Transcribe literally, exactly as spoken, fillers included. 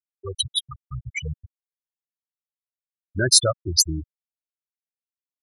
Next up is the